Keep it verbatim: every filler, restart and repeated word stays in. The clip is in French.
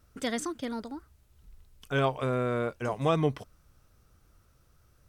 Intéressant, quel endroit ? Alors, euh, alors moi, mon